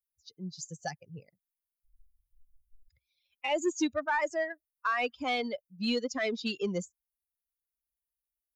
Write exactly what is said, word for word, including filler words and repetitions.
in just a second here. As a supervisor, I can view the timesheet in this